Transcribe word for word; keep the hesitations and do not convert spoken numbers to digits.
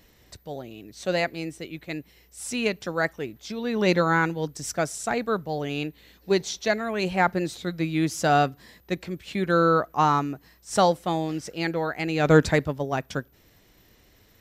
bullying. So that means that you can see it directly. Julie later on will discuss cyberbullying, which generally happens through the use of the computer, um, cell phones, and or any other type of electric